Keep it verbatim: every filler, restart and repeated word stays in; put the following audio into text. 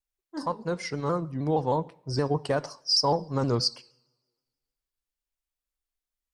trente-neuf chemin du Mourvenc, zéro quatre, cent Manosque